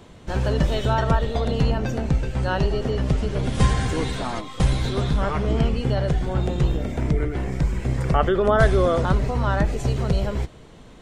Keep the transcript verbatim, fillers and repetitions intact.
तभी फिर बार बार भी बोलेगी हमसे, गाली देते चोट हाथ में है कि दर्द मोड़ में भी है। आप ही को मारा? जो हमको मारा किसी को नहीं, हम